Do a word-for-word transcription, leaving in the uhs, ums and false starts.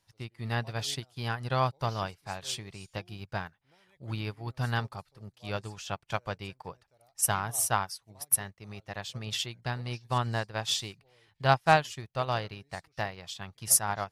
Értékű nedvességi hiányra a talaj felső rétegében. Új év óta nem kaptunk kiadósabb csapadékot. száz-százhúsz centiméteres mélységben még van nedvesség, de a felső talajréteg teljesen kiszáradt.